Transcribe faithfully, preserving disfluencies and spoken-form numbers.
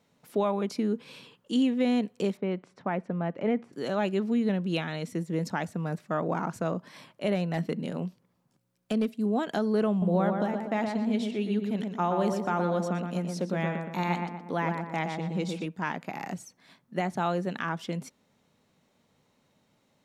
forward to, even if it's twice a month. And it's like, if we're going to be honest, it's been twice a month for a while, so it ain't nothing new. And if you want a little more, more Black, Black fashion, fashion history, you can, can always follow us on Instagram, Instagram at Black, Black Fashion History Podcast. That's always an option.